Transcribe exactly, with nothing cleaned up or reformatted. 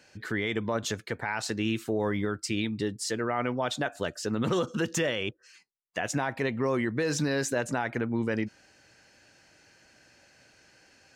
create a bunch of capacity for your team to sit around and watch Netflix in the middle of the day. That's not going to grow your business. That's not going to move any.